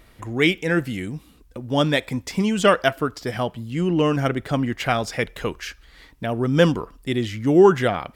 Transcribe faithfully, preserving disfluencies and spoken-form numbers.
Great interview, one that continues our efforts to help you learn how to become your child's head coach. Now remember, it is your job